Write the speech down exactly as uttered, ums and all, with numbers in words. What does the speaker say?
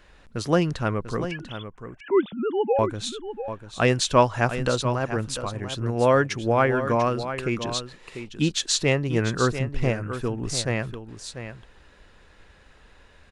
As laying time approached, August, August, I install half a dozen labyrinth spiders in the large wire gauze cages, each standing in an earthen pan filled with sand.